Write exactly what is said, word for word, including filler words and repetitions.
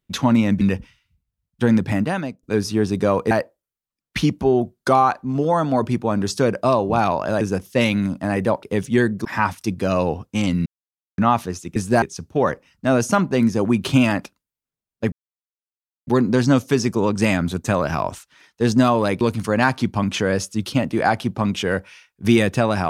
twenty and during the pandemic, those years ago, that people got, more and more people understood, oh, wow, that is a thing. And I don't, if you have to go in an office, because that support. Now, there's some things that we can't, like, we're, there's no physical exams with telehealth. There's no, like, looking for an acupuncturist. You can't do acupuncture via telehealth.